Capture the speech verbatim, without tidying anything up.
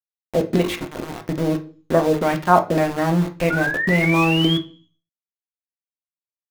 It literally got to the levels right up there and then, gave me a clear mind.